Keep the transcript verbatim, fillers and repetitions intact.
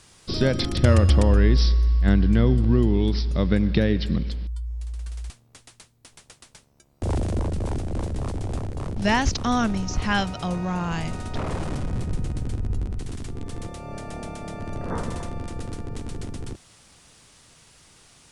set territories, and no rules of engagement. Vast armies have arrived.